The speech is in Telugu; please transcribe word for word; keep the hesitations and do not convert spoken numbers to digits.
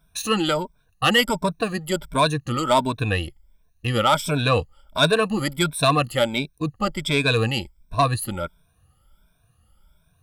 రాష్ట్రంలో అనేక కొత్త విద్యుత్ ప్రాజెక్టులు రాబోతున్నాయి. ఇవి రాష్ట్రంలో అదనపు విద్యుత్ సామర్థ్యాన్ని ఉత్పత్తి చేయగలవని భావిస్తున్నారు.